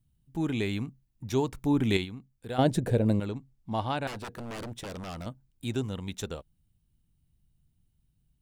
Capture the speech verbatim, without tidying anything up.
ജയ്പൂരിലെയും ജോധ്പൂരിലെയും രാജ്ഘരണകളും മഹാരാജാക്കന്മാരും ചേർന്നാണ് ഇത് നിർമ്മിച്ചത്.